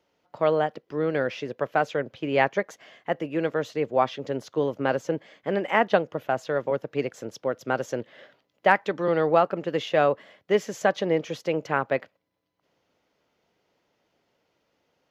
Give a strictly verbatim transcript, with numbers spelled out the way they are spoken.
Corlette Bruner. She's a professor in pediatrics at the University of Washington School of Medicine and an adjunct professor of orthopedics and sports medicine. Doctor Bruner, welcome to the show. This is such an interesting topic.